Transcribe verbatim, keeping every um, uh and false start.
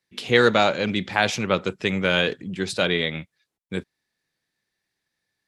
care about and be passionate about the thing that you're studying.